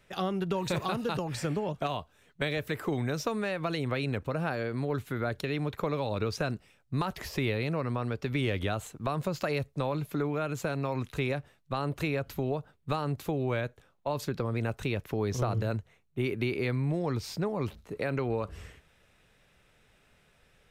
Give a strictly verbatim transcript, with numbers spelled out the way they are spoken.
Underdogs av underdogs ändå. Ja, men reflektionen som Wallin var inne på det här, målfyrverkeri mot Colorado och sen matchserien då när man mötte Vegas, vann första ett noll, förlorade sen noll tre, vann tre två, vann två ett, avslutar man vinna tre två i sadden. Mm. Det, det är målsnålt ändå.